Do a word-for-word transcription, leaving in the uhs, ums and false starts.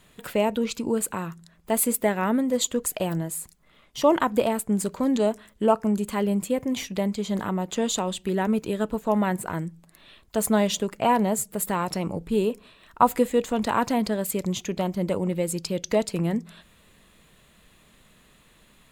quer durch die U S A. Das ist der Rahmen des Stücks Ernest. Schon ab der ersten Sekunde locken die talentierten studentischen Amateurschauspieler mit ihrer Performance an. Das neue Stück Ernest, das Theater im O P, aufgeführt von theaterinteressierten Studenten der Universität Göttingen,